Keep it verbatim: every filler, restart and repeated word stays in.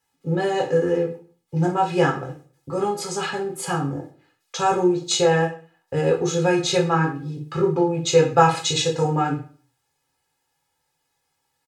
my namawiamy, gorąco zachęcamy. Czarujcie, używajcie magii, próbujcie, bawcie się tą magią.